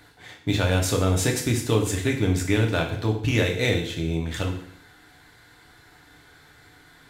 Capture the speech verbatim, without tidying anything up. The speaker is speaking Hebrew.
מי שהיה סולן הסקס פיסטולס החליט במסגרת להקתו פי איי אל שהיא מחלוק